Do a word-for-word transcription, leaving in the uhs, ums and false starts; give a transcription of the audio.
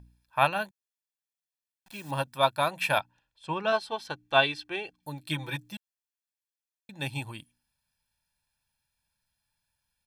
हालांकि महत्वाकांक्षा सोलह सौ सत्ताईस में उनकी मृत्यु नहीं हुई।